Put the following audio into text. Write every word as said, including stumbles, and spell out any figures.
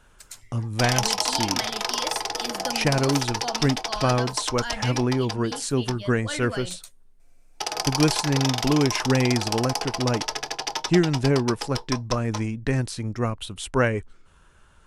A vast sea. Shadows of great clouds swept heavily over its silver-gray surface. The glistening bluish rays of electric light, here and there reflected by the dancing drops of spray,